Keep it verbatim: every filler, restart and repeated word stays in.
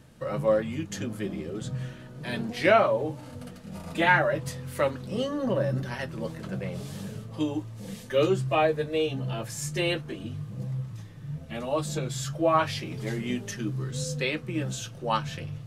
of our YouTube videos, and Joe Garrett from England, I had to look at the name, who goes by the name of Stampy and also Squashy. They're YouTubers, Stampy and Squashy.